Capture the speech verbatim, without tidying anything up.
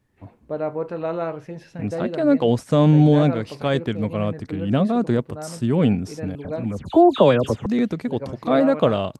把さっきはなんかおっさんもなんか控えてるのかなっていうけど、田舎だとやっぱ強いんですね。でも福岡はやっぱそれで言うと結構都会だから